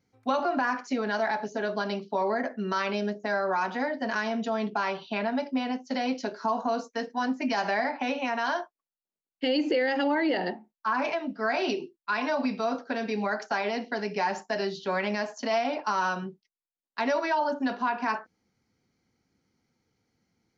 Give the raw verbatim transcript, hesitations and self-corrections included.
Welcome back to another episode of Lending Forward. My name is Sarah Rogers, and I am joined by Hannah McManus today to co-host this one together. Hey, Hannah. Hey, Sarah. How are you? I am great. I know we both couldn't be more excited for the guest that is joining us today. Um, I know we all listen to podcasts